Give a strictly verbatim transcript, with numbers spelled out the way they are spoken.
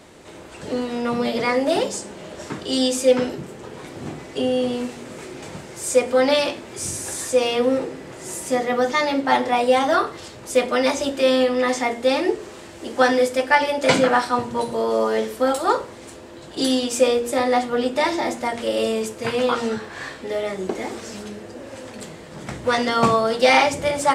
no muy grandes y se, y se pone, se, se rebozan en pan rallado, se pone aceite en una sartén y cuando esté caliente se baja un poco el fuego y se echan las bolitas hasta que estén doraditas. Cuando ya estén